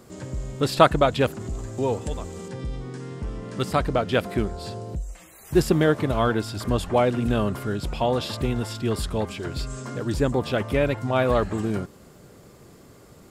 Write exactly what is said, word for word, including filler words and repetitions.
Let's talk about Jeff. Whoa, hold on. Let's talk about Jeff Koons. This American artist is most widely known for his polished stainless steel sculptures that resemble gigantic mylar balloons.